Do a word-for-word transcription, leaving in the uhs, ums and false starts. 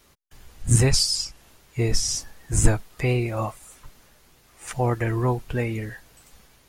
This is the payoff for the role player.